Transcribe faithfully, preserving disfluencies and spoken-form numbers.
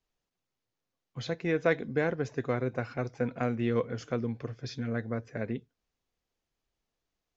Osakidetzak behar besteko arreta jartzen al dio euskaldun profesionalak batzeari?